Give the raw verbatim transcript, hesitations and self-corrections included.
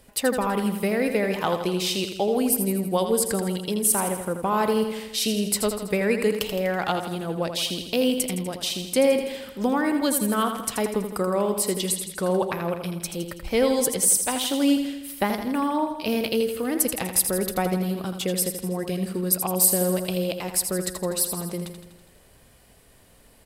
her body very, very healthy. She always knew what was going inside of her body. She took very good care of, you know, what she ate and what she did. Lauren was not the type of girl to just go out and take pills, especially fentanyl. And a forensic expert by the name of Joseph Morgan, who was also an expert correspondent